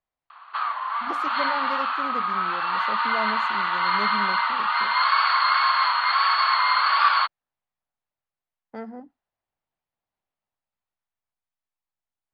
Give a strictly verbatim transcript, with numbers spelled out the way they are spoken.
Nasıl izlemem gerektiğini de bilmiyorum. Mesela filmler nasıl izlenir, ne bilmek gerekiyor? Hı hı.